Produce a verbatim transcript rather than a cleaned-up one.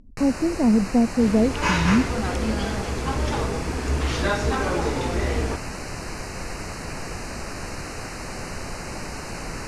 I think I had better wait then.